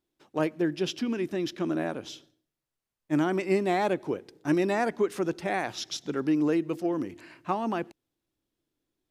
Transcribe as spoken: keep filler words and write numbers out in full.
Like there are just too many things coming at us. And I'm inadequate. I'm inadequate for the tasks that are being laid before me. How am I